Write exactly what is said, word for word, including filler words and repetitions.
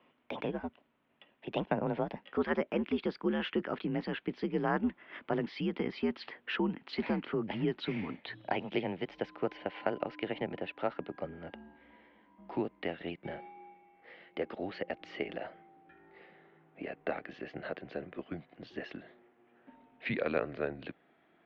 Denkt er überhaupt? Wie denkt man ohne Worte? Kurt hatte endlich das Gulaschstück auf die Messerspitze geladen, balancierte es jetzt, schon zitternd vor Gier zum Mund. Eigentlich ein Witz, dass Kurts Verfall ausgerechnet mit der Sprache begonnen hat. Kurt, der Redner, der große Erzähler, wie er da gesessen hat in seinem berühmten Sessel, wie alle an seinen Lippen.